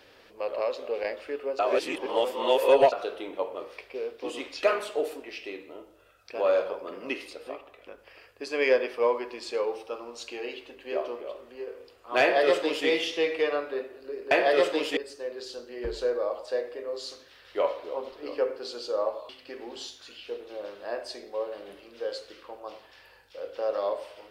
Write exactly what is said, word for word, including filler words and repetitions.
Man hat tausend da reingeführt worden. Aber es ist noch, noch verwahrt, das Ding hat man, muss ich ganz offen gestehen, ne? Vorher hat man nichts erfahren. Das ist nämlich eine Frage, die sehr oft an uns gerichtet wird, ja, und ja. wir Nein, eigentlich feststellen können, denn Nein, eigentlich letzten Endes sind wir ja selber auch Zeitgenossen. Ja, ja, und ich ja. habe das also auch nicht gewusst. Ich habe nur ein einziges Mal einen Hinweis bekommen äh, darauf,